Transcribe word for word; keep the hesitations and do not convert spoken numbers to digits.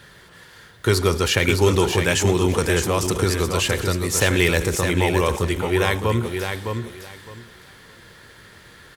közgazdasági gondolkodásmódunkat, illetve azt a közgazdaságtani szemléletet, ami ma uralkodik a világban.